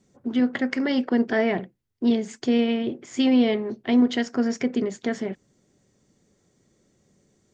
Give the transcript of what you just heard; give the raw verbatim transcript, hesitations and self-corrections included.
Yo creo que me di cuenta de algo, y es que si bien hay muchas cosas que tienes que hacer,